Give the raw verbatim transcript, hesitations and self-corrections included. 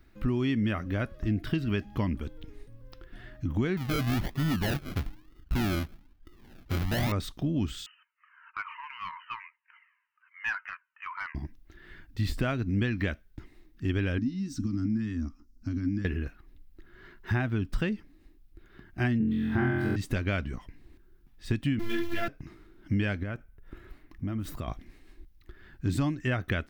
ploe mergat en trezvet kanvet. Gwell da boufkoudat, po, bar a skous, distag melgat, evel a liz gant an aer hag an el. Havel tre, ein distagadur. Setu melgat, mergat, mamstra. Zan ergat,